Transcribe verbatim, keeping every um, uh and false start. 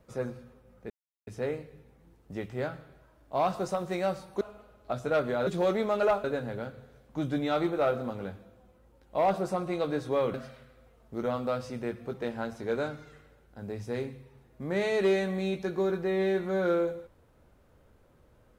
I said, they say, जेठिया, ask for something else. कुछ असरा व्याध, कुछ और भी मंगला दिन हैगा, कुछ दुनियावी पदार्थ मंगले. Ask for something of this world. Guru Ramdas Ji, they put their hands together and they say, Mere meet Gurudev.